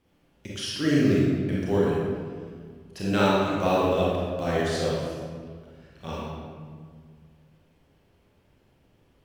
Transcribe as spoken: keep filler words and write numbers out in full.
extremely important to not be bottled up by yourself. Um,